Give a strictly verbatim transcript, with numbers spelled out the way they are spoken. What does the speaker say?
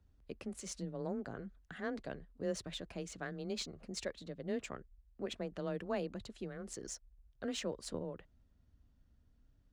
It consisted of a long gun, a handgun, with a special case of ammunition constructed of inertron, which made the load weigh but a few ounces, and a short sword.